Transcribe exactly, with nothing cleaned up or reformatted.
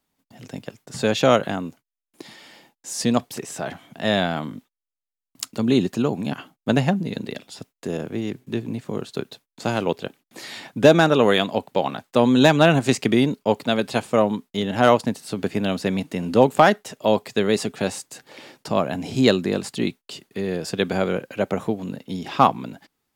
helt enkelt. Så jag kör en synopsis här. Eh, de blir lite långa, men det händer ju en del. Så att, eh, vi, det, ni får stå ut. Så här låter det. The Mandalorian och barnet. De lämnar den här fiskebyn och när vi träffar dem i det här avsnittet så befinner de sig mitt i en dogfight. Och The Razor Crest tar en hel del stryk, eh, så det behöver reparation i hamn.